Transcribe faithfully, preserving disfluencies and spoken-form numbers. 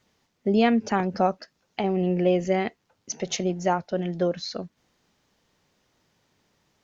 Liam Tancock è un inglese specializzato nel dorso.